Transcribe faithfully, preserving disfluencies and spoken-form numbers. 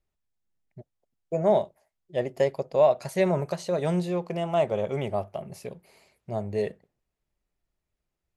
僕のやりたいことは、火星も昔はよんじゅうおく年前ぐらいは海があったんですよ。なんで、